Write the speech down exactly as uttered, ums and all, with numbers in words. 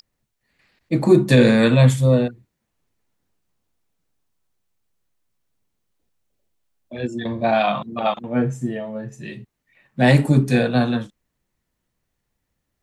Écoute, euh, là, je dois... Vas-y, on va, on va, on va essayer, on va essayer. Bah, écoute, euh, là, là,